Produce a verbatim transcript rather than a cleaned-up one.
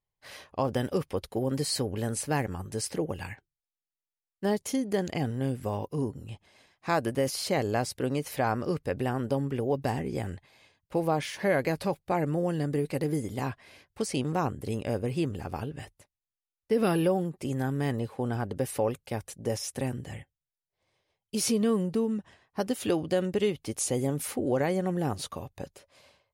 av den uppåtgående solens värmande strålar. När tiden ännu var ung hade dess källa sprungit fram uppe bland de blå bergen, på vars höga toppar molnen brukade vila på sin vandring över himlavalvet. Det var långt innan människorna hade befolkat dess stränder. I sin ungdom hade floden brutit sig en fåra genom landskapet,